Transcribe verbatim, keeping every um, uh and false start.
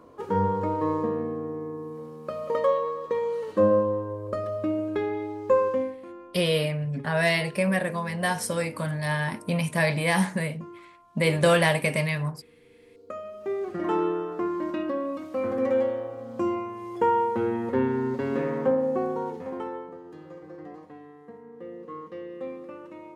Eh, a ver, ¿qué me recomendás hoy con la inestabilidad de- del dólar que tenemos?